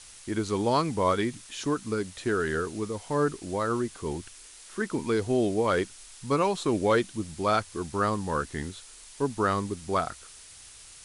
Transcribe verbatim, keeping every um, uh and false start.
It is a long-bodied, short-legged terrier with a hard, wiry coat, frequently whole white, but also white with black or brown markings, or brown with black.